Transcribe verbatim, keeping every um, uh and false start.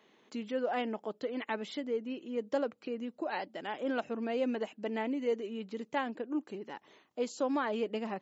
natiijadu ay noqoto in cabashadeedii iyo dalabkeedii ku aadanaa in la xurmeeyo madax bannaanideeda iyo jiritaanka dhulkeeda ay Soomaaliya dhagaha